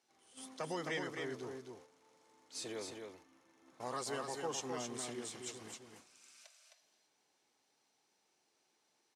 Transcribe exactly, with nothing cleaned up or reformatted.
С тобой время проведу. Серьезно? Серьезно. А разве я похож на несерьезного человека?